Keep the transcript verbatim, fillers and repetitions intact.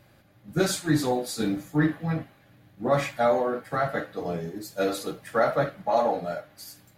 This results in frequent rush hour traffic delays as the traffic bottlenecks.